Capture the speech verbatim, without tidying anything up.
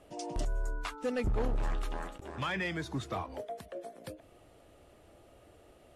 Then I go. My name is Gustavo.